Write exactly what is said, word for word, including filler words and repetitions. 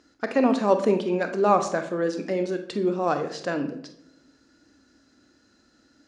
I cannot help thinking that the last aphorism aims at too high a standard.